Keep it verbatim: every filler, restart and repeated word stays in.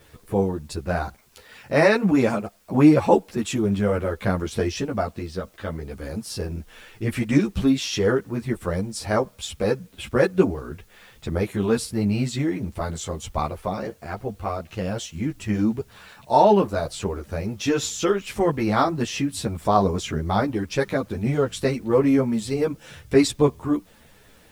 forward to that. And we had, we hope that you enjoyed our conversation about these upcoming events. And if you do, please share it with your friends. Help spread, spread the word. To make your listening easier, you can find us on Spotify, Apple Podcasts, YouTube, all of that sort of thing. Just search for Beyond the Chutes and follow us. A reminder, check out the New York State Rodeo Museum Facebook group.